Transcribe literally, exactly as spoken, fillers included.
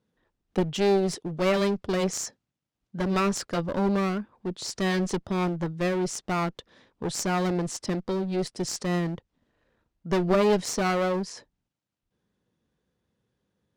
the Jews' wailing place, the Mosque of Omar, which stands upon the very spot where Solomon's temple used to stand, the Way of Sorrows,